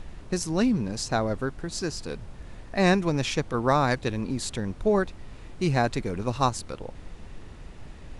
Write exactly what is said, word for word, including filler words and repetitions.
His lameness, however, persisted, and when the ship arrived at an eastern port, he had to go to the hospital.